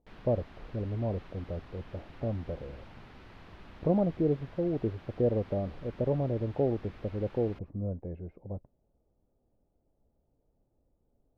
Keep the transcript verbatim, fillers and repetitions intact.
Sparkka, Helmi maaliskuun täytteessä Tampereen. Romanikielisessä uutisissa kerrotaan, että romaneiden koulutustaso ja koulutusmyönteisyys ovat